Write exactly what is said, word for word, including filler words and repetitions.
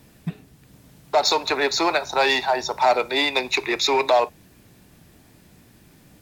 បាទសូមជម្រាបសួរអ្នកស្រីហើយសភារនីនិងជម្រាបសួរដល់